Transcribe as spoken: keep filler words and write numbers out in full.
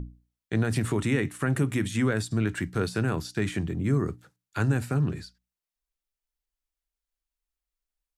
In nineteen forty-eight, Franco gives U S military personnel stationed in Europe and their families